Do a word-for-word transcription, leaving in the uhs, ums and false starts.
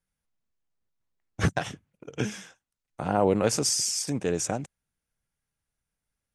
Ah, bueno, eso es interesante.